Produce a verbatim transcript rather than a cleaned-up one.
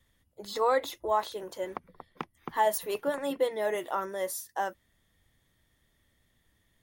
George Washington has frequently been noted on lists of